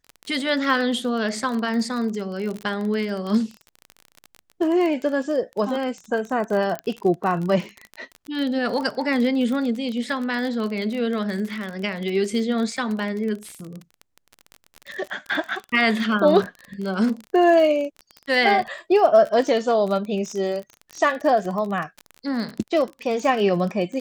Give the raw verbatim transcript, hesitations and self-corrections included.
就就是他们说的，上班上久了有班味了。对，真的是我现在身上着一股班味。对对对，我感我感觉你说你自己去上班的时候，感觉就有一种很惨的感觉，尤其是用“上班”这个词，太惨了，我们真的。对，那对，因为而而且说我们平时上课的时候嘛，嗯就偏向于我们可以自